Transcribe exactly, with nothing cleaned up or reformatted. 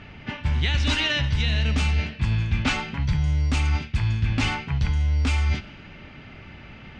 Jasurile fierb.